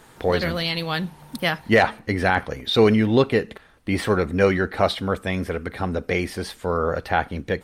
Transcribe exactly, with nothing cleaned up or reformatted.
poison. Literally anyone. Yeah. Yeah, exactly. So when you look at these sort of know your customer things that have become the basis for attacking